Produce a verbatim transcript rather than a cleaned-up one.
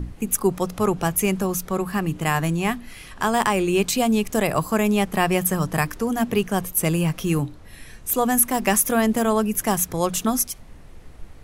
praktickú podporu pacientov s poruchami trávenia, ale aj liečia niektoré ochorenia tráviaceho traktu, napríklad celiakiu. Slovenská gastroenterologická spoločnosť